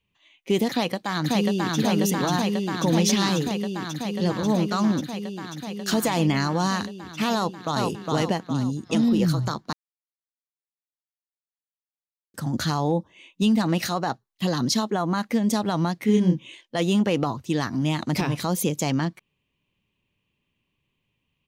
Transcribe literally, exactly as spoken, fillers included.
คือถ้าใครก็ตามที่ที่เรารู้สึกว่าคงไม่ใช่เราก็คงต้องเข้าใจนะว่าถ้าเราปล่อยไว้แบบนี้ยังคุยกับเขาต่อไปของเขายิ่งทำให้เขาแบบถลำชอบเรามากขึ้นชอบเรามากขึ้นแล้วยิ่งไปบอกทีหลังเนี่ยมันทำให้เขาเสียใจมาก